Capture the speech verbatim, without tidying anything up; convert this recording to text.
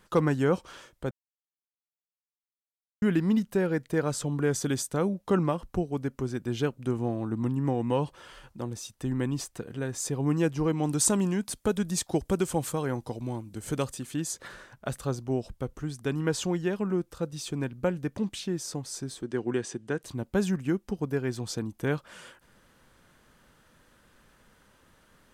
comme ailleurs. Pas de... Les militaires étaient rassemblés à Sélestat ou Colmar pour déposer des gerbes devant le monument aux morts. Dans la cité humaniste, la cérémonie a duré moins de cinq minutes, pas de discours, pas de fanfare et encore moins de feux d'artifice. À Strasbourg, pas plus d'animation hier, le traditionnel bal des pompiers censé se dérouler à cette date n'a pas eu lieu pour des raisons sanitaires.